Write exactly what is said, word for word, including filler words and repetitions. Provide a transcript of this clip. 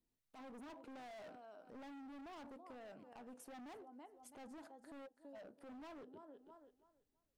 Par exemple, euh, l'alignement avec, euh, avec soi-même, c'est-à-dire que, que, que moi,